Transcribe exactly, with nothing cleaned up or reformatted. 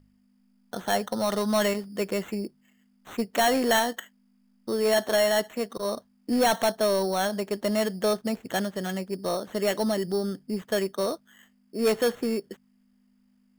O sea, hay como rumores de que si, si Cadillac pudiera traer a Checo y a Pato O'Ward, de que tener dos mexicanos en un equipo sería como el boom histórico, y eso sí